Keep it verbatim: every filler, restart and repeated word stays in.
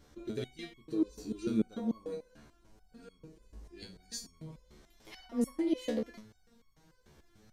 детектив, то служили домами як існує. А взагалі щодо